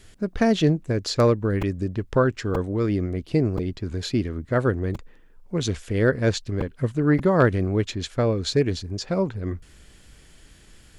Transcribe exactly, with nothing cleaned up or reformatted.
The pageant that celebrated the departure of William McKinley to the seat of government was a fair estimate of the regard in which his fellow citizens held him.